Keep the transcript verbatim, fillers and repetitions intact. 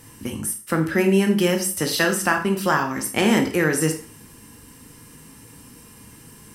Things from premium gifts to show-stopping flowers and irresistible